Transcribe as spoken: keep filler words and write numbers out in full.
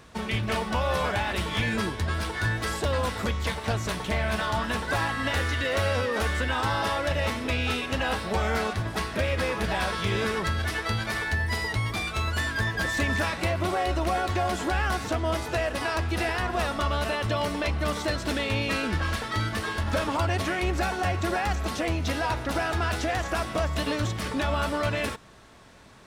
Need no more out of you. So quit your cussing, carrying on and fighting as you do. It's an already mean enough world, baby, without you. It seems like every way the world goes round, someone's there to knock you down. Well, mama, that don't make no sense to me. Them haunted dreams I laid to rest, the chains you locked around my chest, I busted loose, now I'm running